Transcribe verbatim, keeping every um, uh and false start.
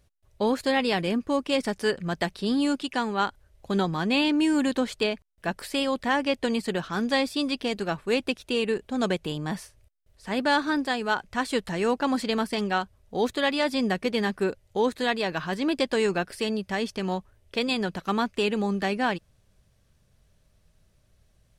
オーストラリア連邦警察また金融機関は、このマネーミュールとして学生をターゲットにする犯罪シンジケートが増えてきていると述べています。サイバー犯罪は多種多様かもしれませんが、オーストラリア人だけでなく、オーストラリアが初めてという学生に対しても懸念の高まっている問題があり